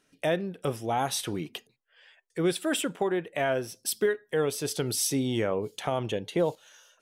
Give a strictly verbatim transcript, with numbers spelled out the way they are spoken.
end of last week. It was first reported as Spirit AeroSystems C E O Tom Gentile